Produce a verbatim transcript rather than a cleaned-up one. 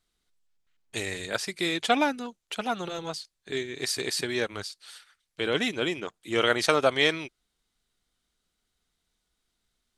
Eh, así que charlando, charlando nada más eh, ese, ese viernes. Pero lindo, lindo. Y organizando también,